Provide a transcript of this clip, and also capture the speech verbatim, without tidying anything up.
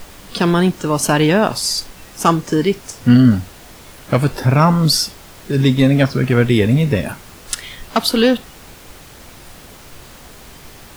kan man inte vara seriös samtidigt. Mm. Ja, för trams, det ligger en ganska mycket värdering i det. Absolut.